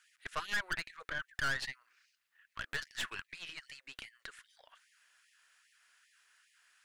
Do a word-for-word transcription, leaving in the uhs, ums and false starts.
If I were to give up advertising, my business would immediately begin to fall off.